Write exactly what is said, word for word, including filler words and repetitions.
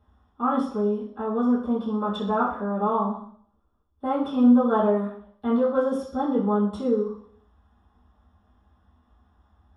Honestly, I wasn't thinking much about her at all. Then came the letter, and it was a splendid one too.